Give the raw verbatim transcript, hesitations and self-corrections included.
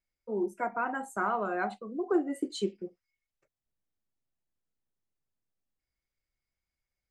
escapar da sala, acho que alguma coisa desse tipo.